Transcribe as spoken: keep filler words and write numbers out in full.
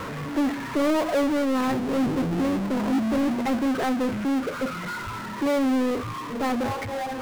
The store overrides is the future and finished edges of the food is clearly fabric.